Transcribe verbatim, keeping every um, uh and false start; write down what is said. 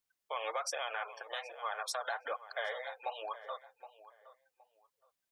Mọi người bác sẽ là làm thật nhanh và làm sao đạt được cái mong muốn thôi.